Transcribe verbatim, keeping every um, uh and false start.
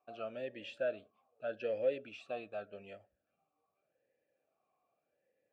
مجامع بیشتری در جاهای بیشتری در دنیا